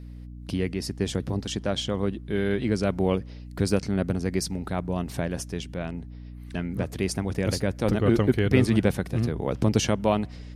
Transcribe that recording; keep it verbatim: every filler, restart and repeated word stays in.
kiegészítéssel vagy pontosítással, hogy ő igazából közvetlenül ebben az egész munkában, fejlesztésben nem vett részt, nem volt érdekelt, hanem ő, ő pénzügyi befektető mm. volt. Pontosabban